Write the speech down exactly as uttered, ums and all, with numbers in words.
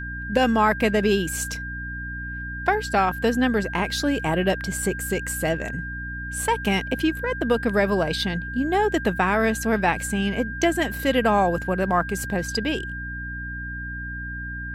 The mark of the beast. First off, those numbers actually added up to six six seven. Second, if you've read the book of Revelation, you know that the virus or vaccine, it doesn't fit at all with what a mark is supposed to be.